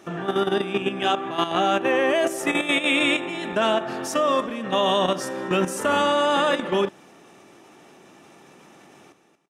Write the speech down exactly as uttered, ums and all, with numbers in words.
Mãe Aparecida, sobre nós lançai